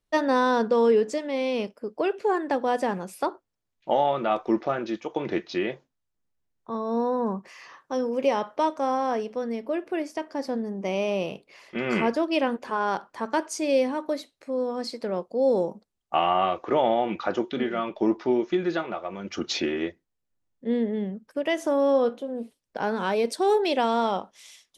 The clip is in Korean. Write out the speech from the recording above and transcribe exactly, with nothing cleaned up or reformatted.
있잖아, 너 요즘에 그 골프 한다고 하지 않았어? 어, 나 골프한 지 조금 됐지. 어, 아니, 우리 아빠가 이번에 골프를 시작하셨는데, 음, 가족이랑 다, 다 같이 하고 싶어 하시더라고. 아, 그럼 응, 가족들이랑 골프 필드장 나가면 좋지. 응, 응. 그래서 좀 나는 아예 처음이라